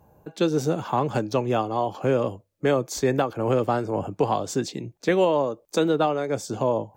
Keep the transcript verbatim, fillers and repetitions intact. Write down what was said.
就是好像很重要，然后会有没有实验到可能会有发生什么很不好的事情，结果真的到那个时候